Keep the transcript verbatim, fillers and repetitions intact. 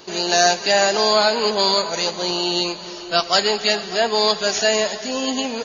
إلا كانوا عنه معرضين فقد كذبوا فسيأتيهم